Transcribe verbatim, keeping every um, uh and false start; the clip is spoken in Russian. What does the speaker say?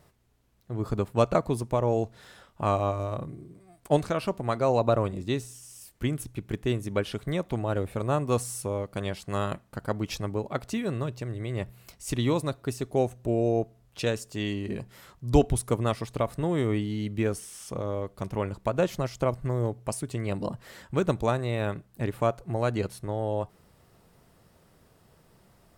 выходов в атаку запорол. Он хорошо помогал обороне. Здесь, в принципе, претензий больших нету. Марио Фернандес, конечно, как обычно, был активен, но, тем не менее, серьезных косяков по части допуска в нашу штрафную и без э, контрольных подач в нашу штрафную, по сути, не было. В этом плане Рифат молодец, но